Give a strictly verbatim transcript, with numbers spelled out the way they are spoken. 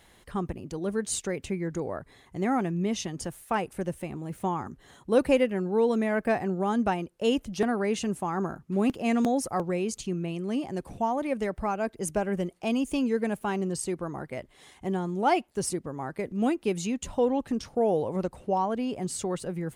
company delivered straight to your door, and they're on a mission to fight for the family farm. Located in rural America and run by an eighth generation farmer, Moink animals are raised humanely, and the quality of their product is better than anything you're going to find in the supermarket. And unlike the supermarket, Moink gives you total control over the quality and source of your